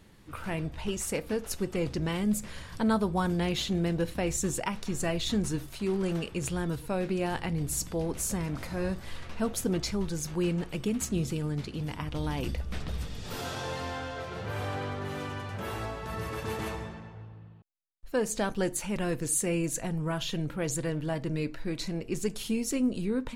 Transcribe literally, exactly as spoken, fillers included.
Ukraine peace efforts with their demands. Another One Nation member faces accusations of fueling Islamophobia. And in sport, Sam Kerr helps the Matildas win against New Zealand in Adelaide. First up, let's head overseas, and Russian President Vladimir Putin is accusing European